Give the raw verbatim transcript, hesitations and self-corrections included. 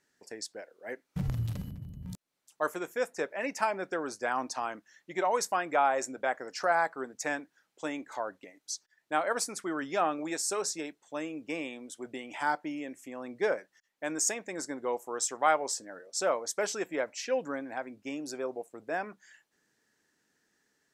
It'll taste better, right? All right, for the fifth tip, anytime that there was downtime, you could always find guys in the back of the track or in the tent playing card games. Now, ever since we were young, we associate playing games with being happy and feeling good. And the same thing is going to go for a survival scenario. So, especially if you have children and having games available for them,